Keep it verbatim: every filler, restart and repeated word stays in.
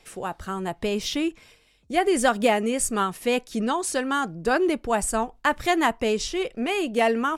il faut apprendre à pêcher. Il y a des organismes, en fait, qui non seulement donnent des poissons, apprennent à pêcher, mais également